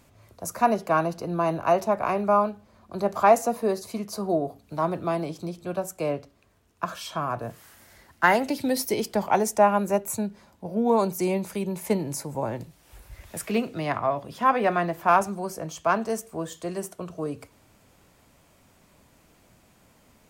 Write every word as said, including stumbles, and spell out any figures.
Das kann ich gar nicht in meinen Alltag einbauen und der Preis dafür ist viel zu hoch. Und damit meine ich nicht nur das Geld. Ach, schade. Eigentlich müsste ich doch alles daran setzen, Ruhe und Seelenfrieden finden zu wollen. Das gelingt mir ja auch. Ich habe ja meine Phasen, wo es entspannt ist, wo es still ist und ruhig.